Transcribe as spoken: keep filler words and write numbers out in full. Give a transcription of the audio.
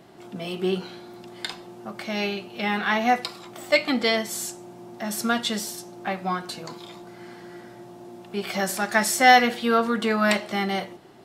maybe. Okay, and I have thickened this as much as I want to, because like I said, if you overdo it, then it